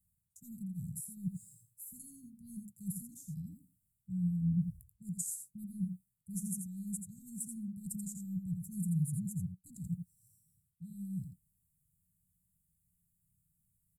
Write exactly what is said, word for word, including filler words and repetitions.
talking about. So free breathe Ghost in the Shell, um, which maybe wasn't surprised. I haven't seen Ghost in the Shell, but Flea's amazing, so good job. Uh,